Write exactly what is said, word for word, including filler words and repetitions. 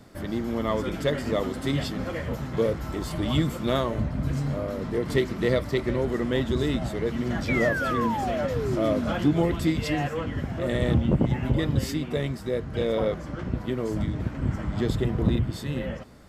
And even when I was in Texas, I was teaching, but it's the youth now. Uh, they're taking, they have taken over the major leagues, so that means you have to uh, do more teaching, and you begin to see things that uh, you know you just can't believe you're seeing.